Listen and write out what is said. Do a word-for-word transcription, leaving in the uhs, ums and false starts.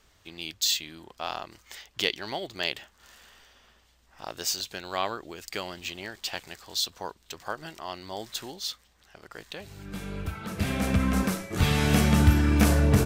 you need to um, get your mold made. Uh, this has been Robert with Go Engineer Technical Support Department on Mold Tools. Have a great day.